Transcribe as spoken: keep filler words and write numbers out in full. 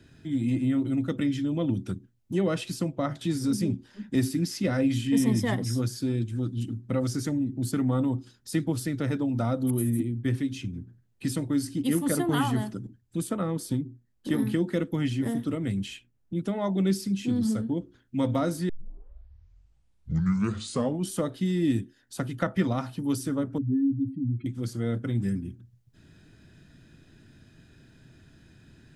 e, e eu, eu nunca aprendi nenhuma luta. E eu acho que são partes, assim, Uhum. essenciais de, de, de Essenciais. você, de, vo- de, para você ser um, um ser humano cem por cento arredondado e, e perfeitinho. Que são coisas que E eu quero funcional, corrigir né? futuramente. Funcional, sim. Que eu, que eu quero corrigir É, é. futuramente. Então, algo nesse sentido, Uhum. sacou? Uma base universal, só que, só que capilar, que você vai poder definir o que que você vai aprender ali.